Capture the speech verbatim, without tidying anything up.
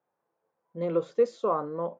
Nello stesso anno